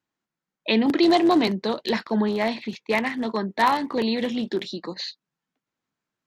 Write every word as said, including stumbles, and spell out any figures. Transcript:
En un primer momento, las comunidades cristianas no contaban con libros litúrgicos.